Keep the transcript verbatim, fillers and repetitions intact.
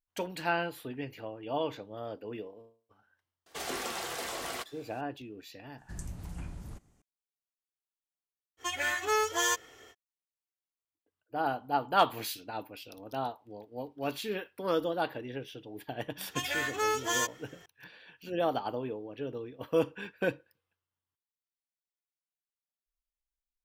中餐随便挑，要什么都有，吃啥就有啥。那那那不是，那不是，我那我我我去多伦多，那肯定是吃中餐，吃什么日料的，日料哪都有，我这都有。